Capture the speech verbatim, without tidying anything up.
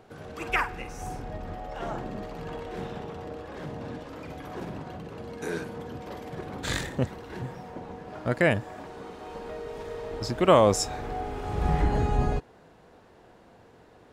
We got this! Okay. Das sieht gut aus.